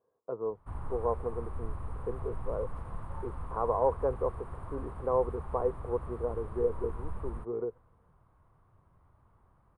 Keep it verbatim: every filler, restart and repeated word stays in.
also worauf man so ein bisschen getrimmt ist, weil ich habe auch ganz oft das Gefühl, ich glaube, dass Weißbrot mir gerade sehr, sehr gut tun würde.